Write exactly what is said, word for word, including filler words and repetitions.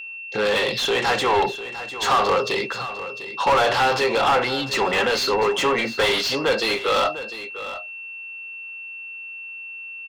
对，所以他就创作了这个。后来他这个二零一九年的时候，就与北京的这个